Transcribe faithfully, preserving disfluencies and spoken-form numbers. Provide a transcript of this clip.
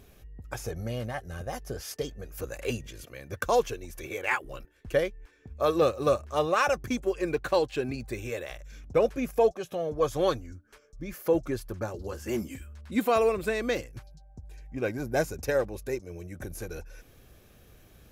I said, man, that now that's a statement for the ages, man. The culture needs to hear that one, okay? Uh, look, look, a lot of people in the culture need to hear that. Don't be focused on what's on you. Be focused about what's in you. You follow what I'm saying, man? You're like, this, that's a terrible statement when you consider